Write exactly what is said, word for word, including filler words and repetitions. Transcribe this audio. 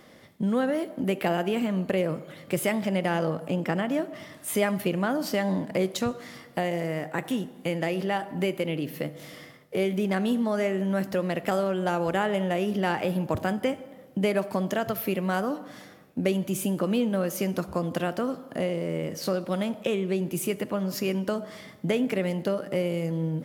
Nueve de cada diez empleos que se han generado en Canarias se han firmado, se han hecho eh, aquí, en la isla de Tenerife. El dinamismo de nuestro mercado laboral en la isla es importante. De los contratos firmados, veinticinco mil novecientos contratos eh, suponen el veintisiete por ciento de incremento en,